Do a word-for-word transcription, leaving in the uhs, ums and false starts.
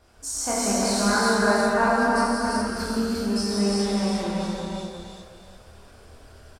Settings run by thousands of people to meet in the strange language.